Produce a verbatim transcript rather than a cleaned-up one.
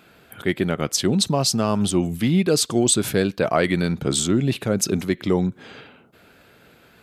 Regenerationsmaßnahmen sowie das große Feld der eigenen Persönlichkeitsentwicklung